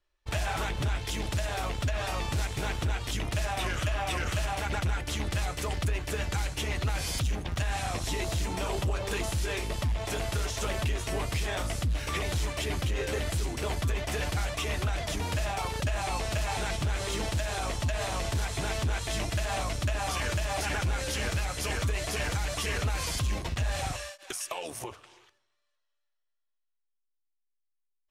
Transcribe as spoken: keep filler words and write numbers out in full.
Knock, knock you out, out. Knock, knock, knock you out, out. Knock, knock, knock you out. Don't think that I can't knock you out. Yeah, you know what they say. The third strike is what counts, and you can get it too. Don't think that I can't knock you out, out, out. Knock, knock you out, out. Knock, knock, knock you out, out. Knock, knock you out. Don't think that I can't knock you out. It's over.